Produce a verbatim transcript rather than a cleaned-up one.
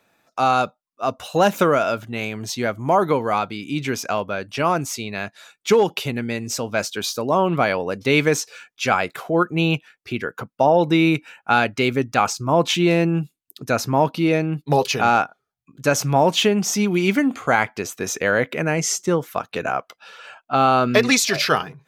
uh, a plethora of names. You have Margot Robbie, Idris Elba, John Cena, Joel Kinnaman, Sylvester Stallone, Viola Davis, Jai Courtney, Peter Capaldi, uh, David Dastmalchian, Dastmalchian, Malchian. Uh, Dastmalchian. See, we even practiced this, Eric, and I still fuck it up. Um, At least you're trying.